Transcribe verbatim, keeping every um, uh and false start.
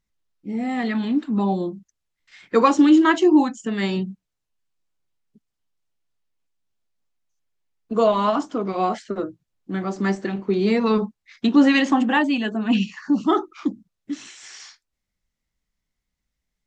É, ele é muito bom. Eu gosto muito de Natiruts também. Gosto, gosto. Um negócio mais tranquilo. Inclusive, eles são de Brasília também.